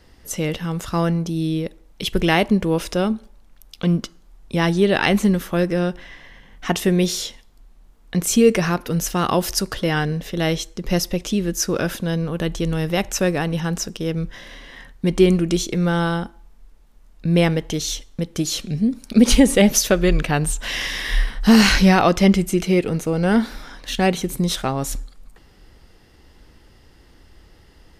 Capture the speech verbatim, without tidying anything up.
erzählt haben, Frauen, die ich begleiten durfte. Und ja, jede einzelne Folge hat für mich ein Ziel gehabt, und zwar aufzuklären, vielleicht die Perspektive zu öffnen oder dir neue Werkzeuge an die Hand zu geben, mit denen du dich immer mehr mit dich, mit dich, mit dir selbst verbinden kannst. Ja, Authentizität und so, ne? Schneide ich jetzt nicht raus.